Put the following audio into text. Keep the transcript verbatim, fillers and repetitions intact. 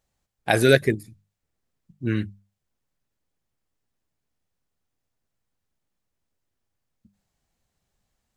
عايز اقول لك كده. امم.